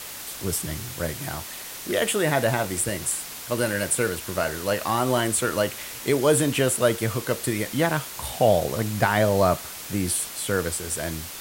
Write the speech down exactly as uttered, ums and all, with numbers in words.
listening right now, we actually had to have these things called internet service providers, like online ser- like it wasn't just like you hook up to the, you had to call, like dial up these services, and